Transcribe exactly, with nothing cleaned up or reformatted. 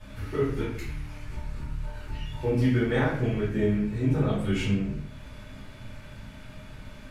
Und die Bemerkung mit dem Hintern abwischen